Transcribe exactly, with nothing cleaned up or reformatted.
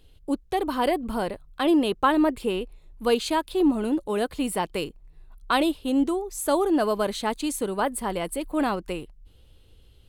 उत्तर भारतभर आणि नेपाळमध्ये वैशाखी म्हणून ओळखली जाते आणि हिंदू सौर नववर्षाची सुरुवात झाल्याचे खुणावते.